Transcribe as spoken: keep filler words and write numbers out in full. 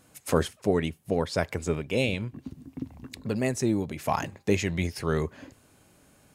first forty-four seconds of the game. But Man City will be fine. They should be through